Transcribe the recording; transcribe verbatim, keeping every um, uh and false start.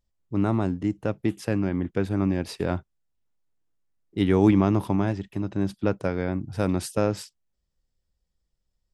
Una maldita pizza de nueve mil pesos en la universidad. Y yo, uy, mano, ¿cómo vas a decir que no tenés plata, weón? O sea, no estás.